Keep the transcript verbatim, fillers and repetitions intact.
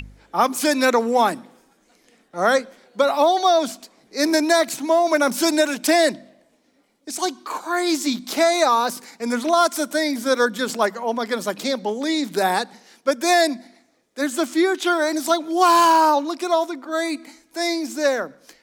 I'm sitting at a one, all right? But almost in the next moment, I'm sitting at a ten. It's like crazy chaos, and there's lots of things that are just like, oh my goodness, I can't believe that. But then there's the future, and it's like, wow, look at all the great things there.